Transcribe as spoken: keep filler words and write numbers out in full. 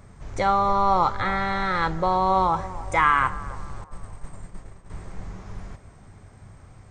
จออาบอจับ